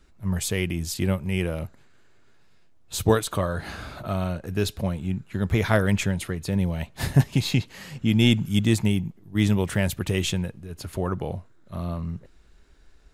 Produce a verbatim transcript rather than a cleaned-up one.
a Mercedes. You don't need a sports car uh, at this point. You, you're going to pay higher insurance rates anyway. you, you need, you just need reasonable transportation that, that's affordable. Um,